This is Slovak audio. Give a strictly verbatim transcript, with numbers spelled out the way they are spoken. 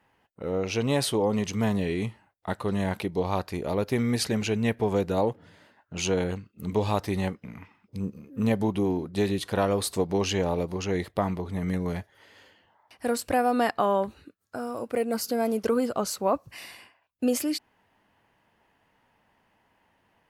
že nie sú o nič menej ako nejaký bohatý, ale tým myslím, že nepovedal, že bohatí ne, nebudú dediť kráľovstvo Božie, alebo že ich Pán Boh nemiluje. Rozprávame o, o uprednostňovaní druhých osôb. Myslíš,